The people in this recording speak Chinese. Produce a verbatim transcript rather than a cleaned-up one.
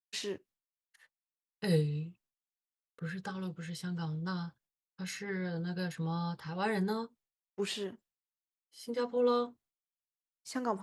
是。诶，不是大陆，不是香港，那他是那个什么台湾人呢？不是。新加坡咯？